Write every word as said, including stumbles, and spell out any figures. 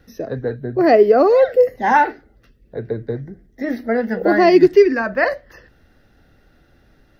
Och hej jag. Ja. Du spelar inte bra. Och hej Gustav Labbet.